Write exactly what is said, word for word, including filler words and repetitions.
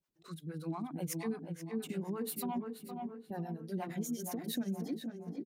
tous besoin. Est-ce que est-ce que tu ressens, heu, de la résistance sur les outils?